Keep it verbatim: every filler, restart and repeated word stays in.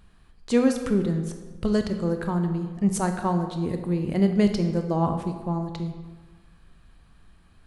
Jurisprudence, political economy, and psychology agree in admitting the law of equality.